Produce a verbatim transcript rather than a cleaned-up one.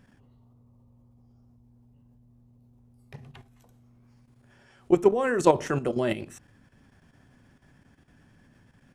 With the wires all trimmed to length,